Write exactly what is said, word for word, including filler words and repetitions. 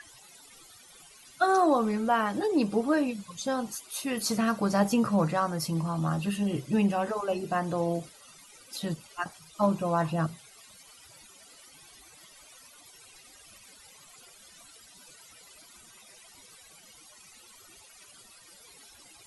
嗯，我明白。那你不会有像去其他国家进口这样的情况吗？就是因为你知道肉类一般都是澳洲啊这样。